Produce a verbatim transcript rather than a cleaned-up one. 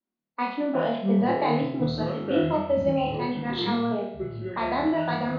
اکنون با اقتدار در یک مسابقه حافظه آهنی و شواهد، قدم به قدم